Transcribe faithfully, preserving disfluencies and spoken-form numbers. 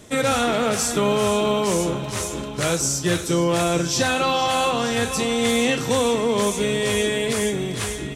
از تو بس که تو هر شرایطی خوبی